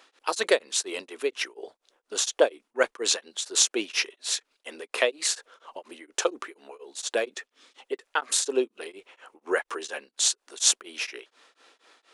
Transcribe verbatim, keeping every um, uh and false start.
As against the individual, the state represents the species. In the case of a utopian world state, it absolutely represents the species.